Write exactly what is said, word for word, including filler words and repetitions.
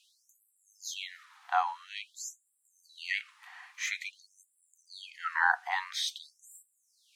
Oh, she could on her instinct.